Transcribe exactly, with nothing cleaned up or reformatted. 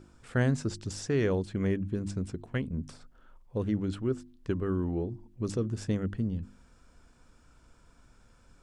Francis de Sales, who made Vincent's acquaintance while he was with de Bérulle, was of the same opinion.